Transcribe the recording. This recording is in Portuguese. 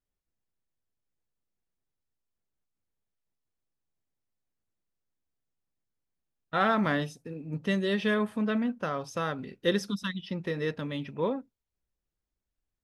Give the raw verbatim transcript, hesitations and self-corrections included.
Ah, mas entender já é o fundamental, sabe? Eles conseguem te entender também de boa?